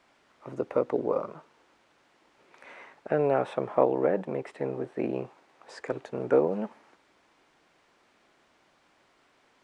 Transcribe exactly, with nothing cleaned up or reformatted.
of the purple worm. And now some whole red mixed in with the skeleton bone.